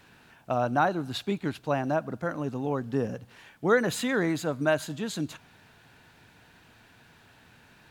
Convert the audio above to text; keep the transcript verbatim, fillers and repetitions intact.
Uh, neither of the speakers planned that, but apparently the Lord did. We're in a series of messages and